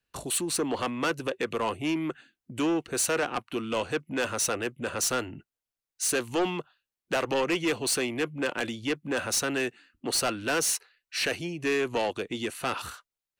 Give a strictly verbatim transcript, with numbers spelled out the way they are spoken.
خصوص محمد و ابراهیم دو پسر عبدالله ابن حسن ابن حسن. سوم درباره حسین ابن علی ابن حسن مثلث شهید واقعه فخ.